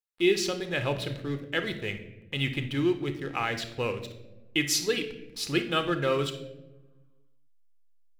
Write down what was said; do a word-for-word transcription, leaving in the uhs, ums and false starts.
is something that helps improve everything, and you can do it with your eyes closed. It's sleep. Sleep Number knows